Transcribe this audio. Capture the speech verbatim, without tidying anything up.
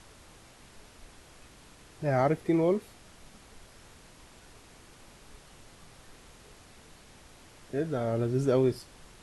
Ja, عارف تين وولف؟ ايه ده لذيذ قوي.